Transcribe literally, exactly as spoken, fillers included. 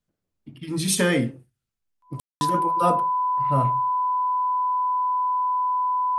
İkinci şey. İşte bunda ha